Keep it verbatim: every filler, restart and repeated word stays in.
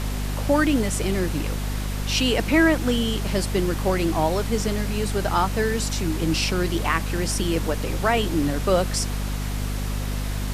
recording this interview. She apparently has been recording all of his interviews with authors to ensure the accuracy of what they write in their books.